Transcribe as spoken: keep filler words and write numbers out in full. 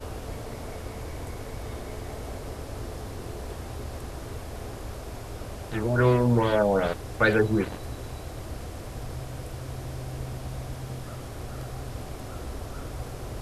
Agora uma paisagismo.